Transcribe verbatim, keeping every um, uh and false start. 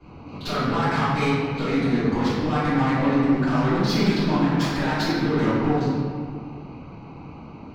So my copy, the interview, of course, black and white, all you can color. You don't see just one, they're actually really are both